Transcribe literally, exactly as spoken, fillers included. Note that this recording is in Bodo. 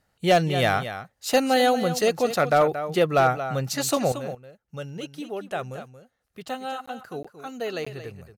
यान्नीआ चेन्नाईआव मोनसे कनसार्टआव जेब्ला मोनसे समावनो मोननै कीबोर्ड दामो, बिथाङा आंखौ आन्दायलायहोदोंमोन।